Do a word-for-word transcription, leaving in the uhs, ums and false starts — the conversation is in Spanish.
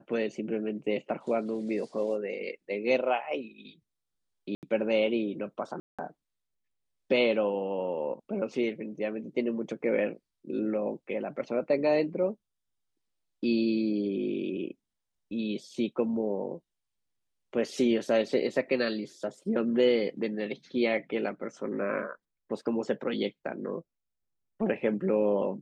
puedes simplemente estar jugando un videojuego de, de guerra y, y perder y no pasa nada. Pero, pero sí, definitivamente tiene mucho que ver lo que la persona tenga dentro y, y sí como, pues sí, o sea, ese, esa canalización de, de energía que la persona, pues como se proyecta, ¿no? Por ejemplo,